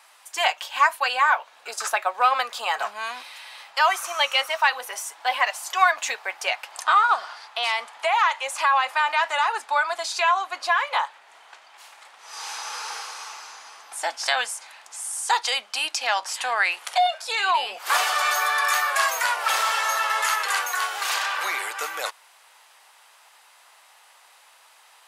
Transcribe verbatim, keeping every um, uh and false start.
stick halfway out. It was just like a Roman candle. Mm-hmm. It always seemed like as if I was a, I had a stormtrooper dick. Oh. And that is how I found out that I was born with a shallow vagina. Such, that was such a detailed story. Thank you. Edie. We're the Milk.